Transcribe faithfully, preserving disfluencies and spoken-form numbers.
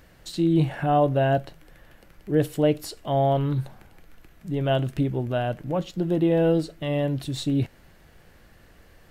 see how that reflects on the amount of people that watch the videos, and to see